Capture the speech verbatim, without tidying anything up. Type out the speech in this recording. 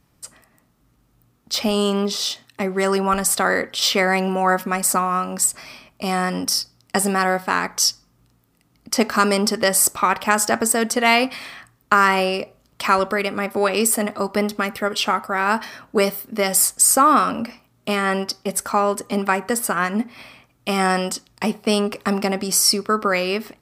change. I really want to start sharing more of my songs. And as a matter of fact, to come into this podcast episode today, I calibrated my voice and opened my throat chakra with this song. And it's called Invite the Sun. And I think I'm going to be super brave